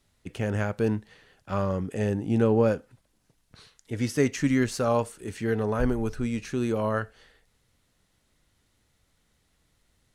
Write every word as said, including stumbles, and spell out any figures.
it can happen. Um, and you know what? If you stay true to yourself, if you're in alignment with who you truly are,